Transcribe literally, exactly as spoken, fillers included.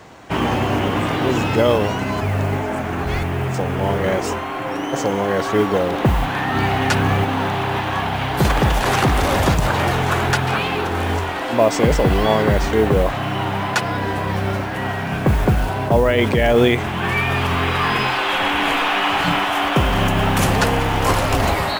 Let's go. That's a long ass. That's a long ass field goal. I'm about to say that's a long ass field goal. All right, Galley.